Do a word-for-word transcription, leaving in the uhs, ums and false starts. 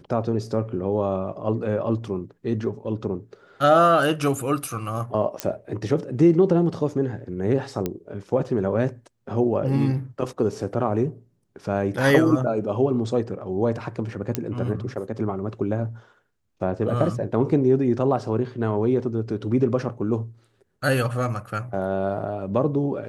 بتاع توني ستارك اللي هو أل- آه، الترون، ايدج اوف الترون. اه، ايدج اوف الترون، اه. اه، فانت شفت دي النقطه اللي انا متخوف منها، ان يحصل في وقت من الاوقات هو ي- امم. تفقد السيطره عليه، فيتحول ايوه. بقى يبقى هو المسيطر، او هو يتحكم في شبكات الانترنت امم. وشبكات المعلومات كلها. فهتبقى اه. كارثه، انت ممكن يض- يطلع صواريخ نوويه تض- تبيد البشر كلهم. ايوه، فاهمك، فاهم. آه برضو